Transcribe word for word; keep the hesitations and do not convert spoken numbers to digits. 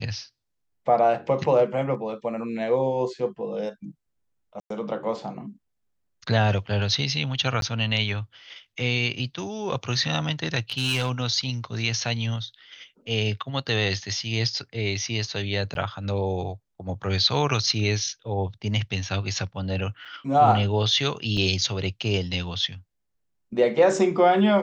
Yes. para después poder, por ejemplo, poder poner un negocio, poder hacer otra cosa, ¿no? Claro, claro, sí, sí, mucha razón en ello. Eh, y tú aproximadamente de aquí a unos cinco, o diez años, eh, ¿cómo te ves? ¿Te sigues, eh, sigues todavía trabajando como profesor o sigues o tienes pensado quizá poner un Nada, negocio y eh, sobre qué el negocio? de aquí a cinco años